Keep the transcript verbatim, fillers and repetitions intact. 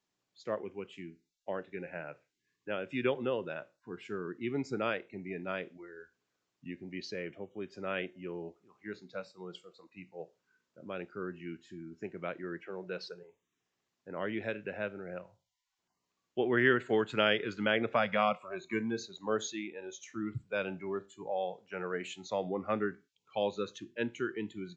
Start with what you aren't going to have. Now, if you don't know that for sure, even tonight can be a night where you can be saved. Hopefully tonight you'll you'll hear some testimonies from some people that might encourage you to think about your eternal destiny. And are you headed to heaven or hell? What we're here for tonight is to magnify God for his goodness, his mercy, and his truth that endureth to all generations. Psalm one hundred calls us to enter into his